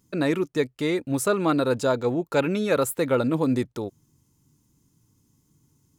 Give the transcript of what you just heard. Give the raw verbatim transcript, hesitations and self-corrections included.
ನೈಋತ್ಯಕ್ಕೆ ಮುಸಲ್ಮಾನರ ಜಾಗವು ಕರ್ಣೀಯ ರಸ್ತೆಗಳನ್ನು ಹೊಂದಿತ್ತು.